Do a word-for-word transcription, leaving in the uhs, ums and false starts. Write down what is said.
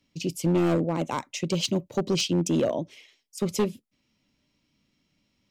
you to know why that traditional publishing deal sort of